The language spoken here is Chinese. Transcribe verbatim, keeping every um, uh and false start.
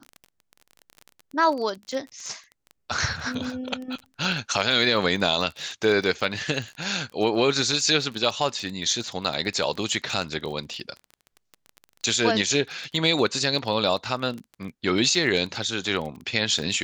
那我这，嗯，好像有点为难了。对对对，反正我我只是就是比较好奇，你是从哪一个角度去看这个问题的？就是你我是因为我之前跟朋友聊，他们嗯有一些人他是这种偏神学